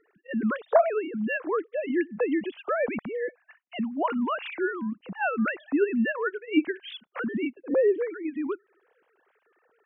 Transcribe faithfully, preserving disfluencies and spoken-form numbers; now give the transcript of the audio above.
And the mycelium network that you're, that you're describing here, and one mushroom can have a mycelium network of acres underneath. It's amazing. Crazy. What?